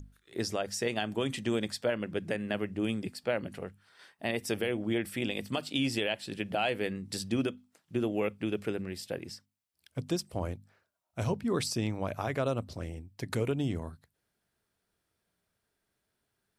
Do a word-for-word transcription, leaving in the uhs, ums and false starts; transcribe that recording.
is like saying, I'm going to do an experiment, but then never doing the experiment. Or, and it's a very weird feeling. It's much easier actually to dive in, just do the, do the work, do the preliminary studies. At this point, I hope you are seeing why I got on a plane to go to New York,